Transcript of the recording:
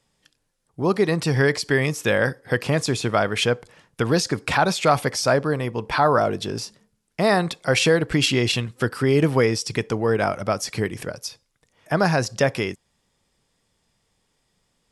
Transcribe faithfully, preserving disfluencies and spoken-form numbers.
We'll get into her experience there, her cancer survivorship, the risk of catastrophic cyber-enabled power outages, and our shared appreciation for creative ways to get the word out about security threats. Emma has decades